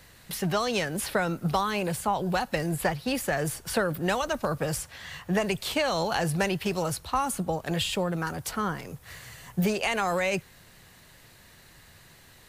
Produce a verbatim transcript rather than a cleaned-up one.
Civilians from buying assault weapons that he says serve no other purpose than to kill as many people as possible in a short amount of time. The N R A